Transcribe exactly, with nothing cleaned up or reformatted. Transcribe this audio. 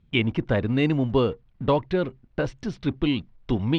എനിക്ക് തരുന്നേന് മുമ്പ് doctor test സ്ട്രിപ്പിൽ തുമ്മി.